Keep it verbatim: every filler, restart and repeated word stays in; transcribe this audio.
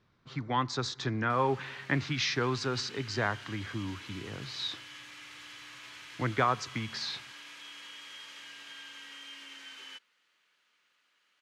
He wants us to know, and he shows us exactly who he is. When God speaks,